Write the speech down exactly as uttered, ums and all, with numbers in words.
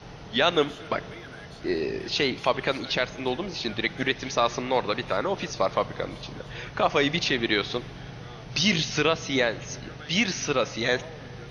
Yanım bak e, şey fabrikanın içerisinde olduğumuz için direkt üretim sahasının orada bir tane ofis var fabrikanın içinde. Kafayı bir çeviriyorsun. Bir sıra C N C. Bir sıra C N C.